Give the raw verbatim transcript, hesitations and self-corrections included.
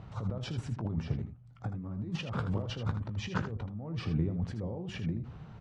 חדש של סיפורים שלי. אני מעדיף שהחברה שלכם תמשיך להיות המול שלי, המוציא לאור שלי,